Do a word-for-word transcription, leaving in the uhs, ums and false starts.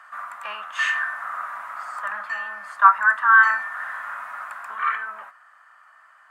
H seventeen, stop hammer time. Blue